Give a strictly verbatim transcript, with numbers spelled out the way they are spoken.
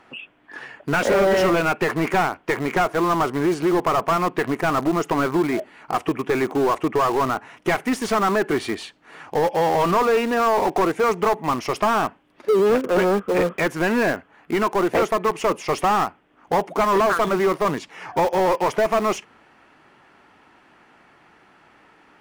Να σε ρωτήσω, ε... Λένα, τεχνικά, τεχνικά θέλω να μας μιλήσεις λίγο παραπάνω, τεχνικά να μπούμε στο μεδούλι αυτού του τελικού, αυτού του αγώνα και αυτής της αναμέτρησης. Ο, ο, ο Νόλε είναι ο, ο κορυφαίος dropman, σωστά? Mm, mm, mm. Ε, έτσι δεν είναι? Είναι ο κορυφαίος στα drop shots, σωστά? Όπου κάνω λάθος θα με διορθώνεις. Ο, ο, ο Στέφανος